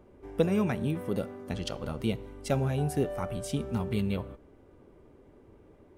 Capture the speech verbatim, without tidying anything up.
本来有买衣服的，但是找不到店，夏木还因此发脾气闹别扭。